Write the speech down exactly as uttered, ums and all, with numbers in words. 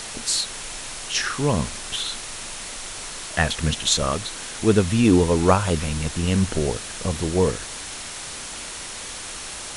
It's trumps? Asked Mister Suggs, with a view of arriving at the import of the word.